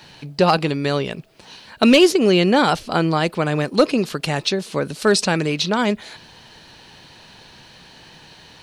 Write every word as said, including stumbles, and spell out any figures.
Dog in a million. Amazingly enough, unlike when I went looking for Catcher for the first time at age nine,